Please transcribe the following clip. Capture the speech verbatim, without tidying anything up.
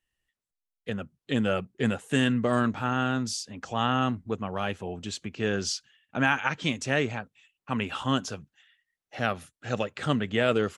in the in the in the thin burn pines and climb with my rifle, just because I mean I, I can't tell you how how many hunts have have have like come together